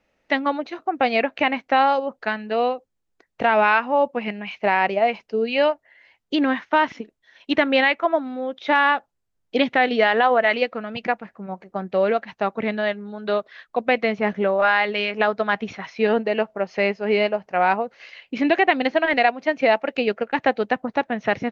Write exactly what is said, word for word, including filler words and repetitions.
Tengo muchos compañeros que han estado buscando trabajo pues en nuestra área de estudio y no es fácil. Y también hay como mucha inestabilidad laboral y económica, pues como que con todo lo que está ocurriendo en el mundo, competencias globales, la automatización de los procesos y de los trabajos. Y siento que también eso nos genera mucha ansiedad porque yo creo que hasta tú te has puesto a pensar si